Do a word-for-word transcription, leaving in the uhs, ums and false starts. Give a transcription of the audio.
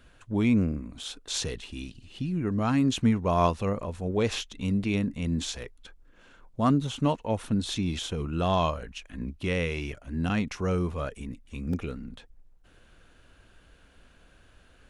"Wings," said he. "He reminds me rather of a West Indian insect. One does not often see so large and gay a night rover in England."